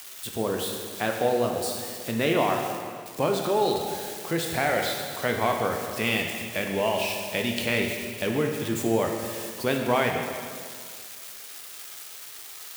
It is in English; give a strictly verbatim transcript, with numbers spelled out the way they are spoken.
supporters at all levels. And they are Buzz Gold, Chris Paris, Craig Harper, Dan, Ed Walsh, Eddie K, Edward Dufour, Glenn Bryden,